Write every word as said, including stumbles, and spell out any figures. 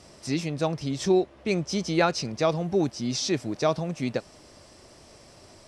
质询中提出，并积极邀请交通部及市府交通局等。